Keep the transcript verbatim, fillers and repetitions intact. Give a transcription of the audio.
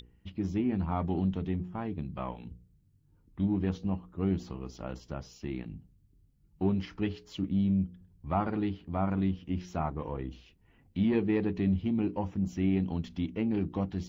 ich gesehen habe unter dem Feigenbaum. Du wirst noch Größeres als das sehen. Und spricht zu ihm, wahrlich, wahrlich, ich sage euch, ihr werdet den Himmel offen sehen und die Engel Gottes